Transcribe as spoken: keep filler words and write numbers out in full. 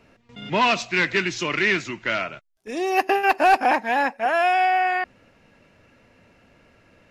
Mostre aquele sorriso, cara.